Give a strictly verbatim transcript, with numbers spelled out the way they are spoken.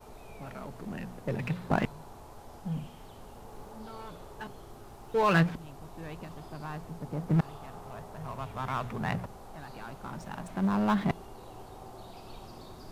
varautuneet eläkepäivät? Hmm. No, puolet niin kuin työikäisestä väestöstä keskimäärin kertoo, että he ovat varautuneet eläkeaikaan säästämällä.